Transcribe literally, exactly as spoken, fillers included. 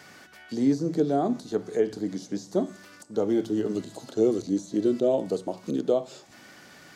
lesen gelernt. Ich habe ältere Geschwister. Und da habe ich natürlich immer geguckt, was liest ihr denn da und was macht denn ihr da?